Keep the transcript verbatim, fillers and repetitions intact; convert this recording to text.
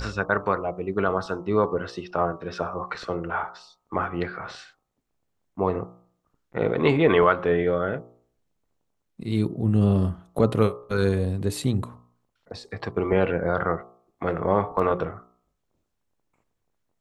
a sacar por la película más antigua, pero sí estaba entre esas dos que son las más viejas. Bueno, eh, venís bien igual te digo, ¿eh? Y uno, cuatro de, de cinco. Es, es tu primer error. Bueno, vamos con otro.